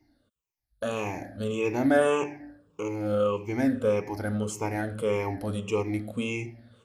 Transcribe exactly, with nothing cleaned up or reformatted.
Eh, venire da me, eh, ovviamente potremmo stare anche un po' di giorni qui,